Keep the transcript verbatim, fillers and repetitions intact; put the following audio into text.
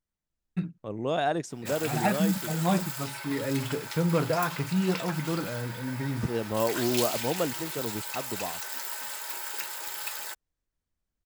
والله اليكس مدرب انا عارف ان اليونايتد. اليونايتد، بس التمبر ده قعد كتير قوي في الدوري الأ- الانجليزي. ما هو ما هما الاثنين كانوا بيتحدوا بعض.